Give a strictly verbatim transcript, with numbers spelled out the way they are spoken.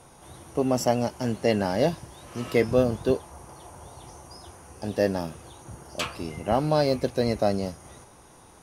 pemasangan antena ya. Ini kabel untuk antena. Oke, ramai yang tertanya-tanya.